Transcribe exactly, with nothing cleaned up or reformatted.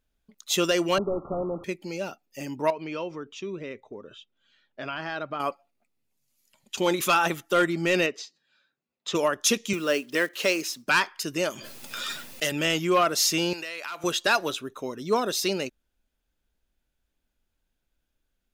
till they one day came and picked me up and brought me over to headquarters. And I had about twenty-five, thirty minutes to articulate their case back to them. And man, you ought to seen they, I wish that was recorded. You ought to seen they